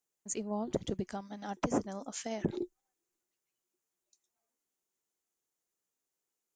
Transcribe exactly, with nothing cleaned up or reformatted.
has evolved to become an artisanal affair.